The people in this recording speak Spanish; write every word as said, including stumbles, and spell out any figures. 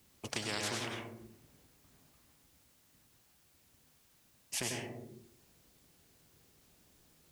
Botella azul. Sí.